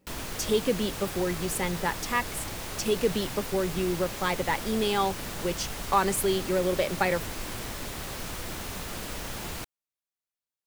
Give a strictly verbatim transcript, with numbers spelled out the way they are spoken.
Take a beat before you send that text. Take a beat before you reply to that email, which honestly, you're a little bit in fight or